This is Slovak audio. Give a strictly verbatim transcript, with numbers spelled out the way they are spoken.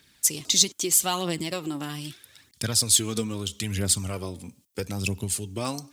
čiže tie svalové nerovnováhy. Teraz som si uvedomil, že tým, že ja som hrával pätnásť rokov futbal,